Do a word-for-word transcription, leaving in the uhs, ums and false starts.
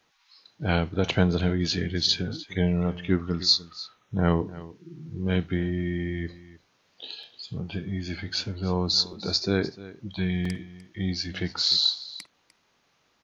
uh, but that depends on how easy it is to get in and out the cubicles. Now, maybe some of the easy fix of those. That's the the easy fix